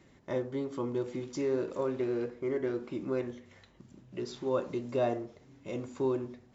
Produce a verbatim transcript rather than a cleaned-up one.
I bring from the future all the you know the equipment the sword the gun handphone